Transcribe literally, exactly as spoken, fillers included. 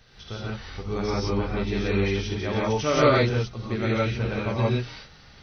Była zła w niedzielę jeszcze działo. Wczoraj też odbieraliśmy telefony.